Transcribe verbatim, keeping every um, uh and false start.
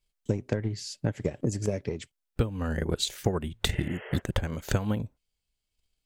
late thirties. I forget his exact age. Bill Murray was forty-two at the time of filming.